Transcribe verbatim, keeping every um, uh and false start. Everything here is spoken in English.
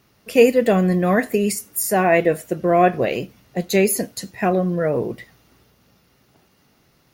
Located on the northeast side of the Broadway, adjacent to Pelham Road.